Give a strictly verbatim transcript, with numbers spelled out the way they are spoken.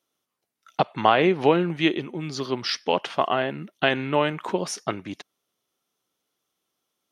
Ab Mai wollen wir in unserem Sportverein einen neuen Kurs anbieten.